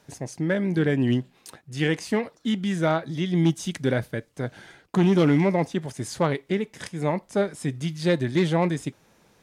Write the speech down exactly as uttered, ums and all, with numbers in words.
Sens même de la nuit. Direction Ibiza, l'île mythique de la fête. Connu dans le monde entier pour ses soirées électrisantes, ses D J de légende et ses